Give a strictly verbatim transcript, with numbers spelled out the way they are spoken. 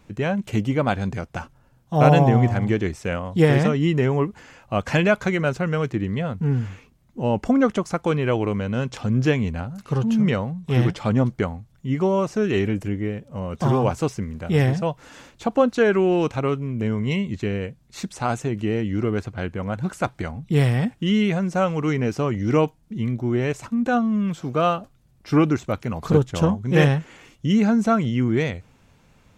대한 계기가 마련되었다라는 어. 내용이 담겨져 있어요. 예. 그래서 이 내용을 어, 간략하게만 설명을 드리면 음. 어, 폭력적 사건이라고 그러면은 전쟁이나 그렇죠. 혁명 그리고 예. 전염병 이것을 예를 들게 어, 들어왔었습니다. 어. 예. 그래서 첫 번째로 다룬 내용이 이제 십사 세기에 유럽에서 발병한 흑사병. 예. 이 현상으로 인해서 유럽 인구의 상당수가 줄어들 수밖에 없었죠. 그런데 그렇죠. 예. 이 현상 이후에